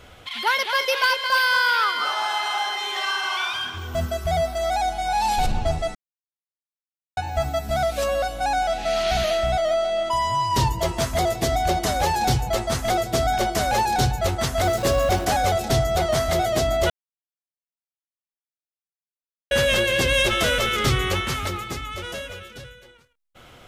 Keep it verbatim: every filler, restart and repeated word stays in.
Ganpati Bappa